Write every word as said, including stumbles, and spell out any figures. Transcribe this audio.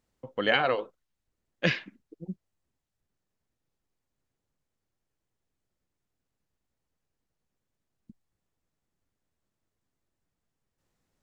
Espolear o...